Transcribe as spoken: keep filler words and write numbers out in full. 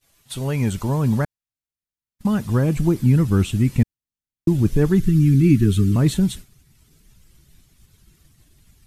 Counseling is growing rapidly. Vermont Graduate University can help you with everything you need as a licensed